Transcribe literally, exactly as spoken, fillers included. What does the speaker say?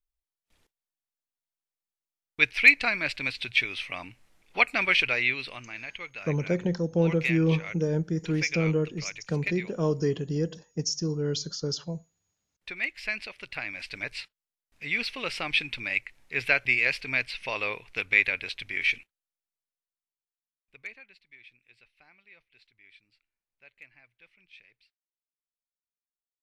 With three time estimates to choose from, what number should I use on my network diagram? From a technical point of view, the M P three standard is completely outdated, yet it's still very successful. To make sense of the time estimates, a useful assumption to make is that the estimates follow the beta distribution. The beta distribution is a family of distributions that can have different shapes